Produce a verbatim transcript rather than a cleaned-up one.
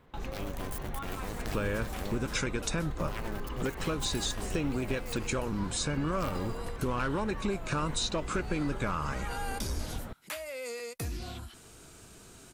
Player, with a trigger temper. The closest thing we get to John Senro, who ironically can't stop ripping the guy.